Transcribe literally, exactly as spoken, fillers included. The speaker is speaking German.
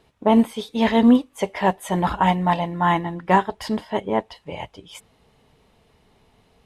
Wenn sich Ihre Miezekatze noch einmal in meinen Garten verirrt, werde ich